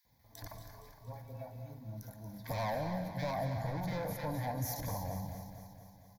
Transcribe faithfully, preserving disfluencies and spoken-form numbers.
Braun war ein Bruder von Hans Braun.